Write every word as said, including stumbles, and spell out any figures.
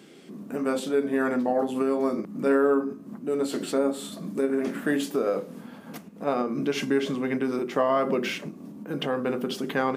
invested in here and in Bartlesville, and they're doing a success. They've increased the um, distributions we can do to the tribe, which in turn benefits the county.